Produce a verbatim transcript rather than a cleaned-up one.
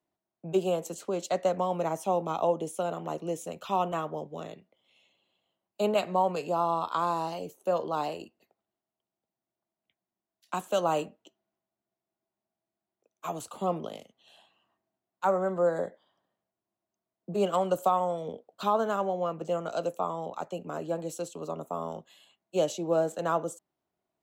began to twitch. At that moment, I told my oldest son, I'm like, listen, call nine one one. In that moment, y'all, I felt like, I felt like I was crumbling. I remember being on the phone, calling nine one one, but then on the other phone, I think my younger sister was on the phone. Yeah, she was. And I was